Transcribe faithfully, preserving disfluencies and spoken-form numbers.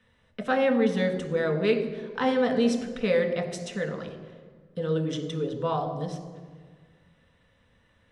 If I am reserved to wear a wig, I am at least prepared externally, in allusion to his baldness.